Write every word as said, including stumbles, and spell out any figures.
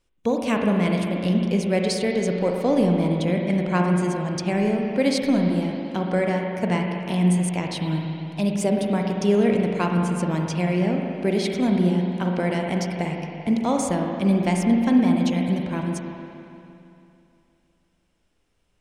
Bull Capital Management Incorporated is registered as a portfolio manager in the provinces of Ontario, British Columbia, Alberta, Quebec, and Saskatchewan, an exempt market dealer in the provinces of Ontario, British Columbia, Alberta, and Quebec, and also an investment fund manager in the province